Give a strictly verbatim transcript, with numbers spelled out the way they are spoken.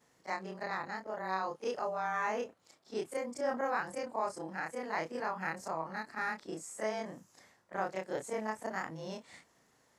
จากริมกระดาษหน้าตัวเราติ๊กเอาไว้ขีดเส้นเชื่อมระหว่างเส้นคอสูงหาเส้นไหล่ที่เราหารสองนะคะขีดเส้นเราจะเกิดเส้นลักษณะนี้